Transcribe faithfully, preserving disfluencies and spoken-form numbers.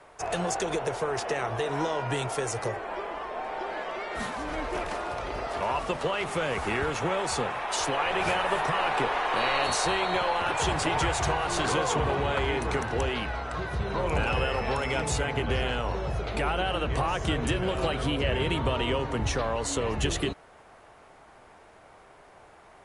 And let's go get the first down. They love being physical. Off the play fake, here's Wilson. Sliding out of the pocket. And seeing no options, he just tosses this one away, incomplete. Now that'll bring up second down. Got out of the pocket, didn't look like he had anybody open, Charles, so just get